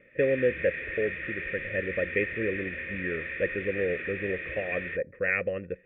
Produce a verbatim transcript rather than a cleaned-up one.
filament that's pulled through the print head with like basically a little gear. Like there's a little there's little cogs that grab onto the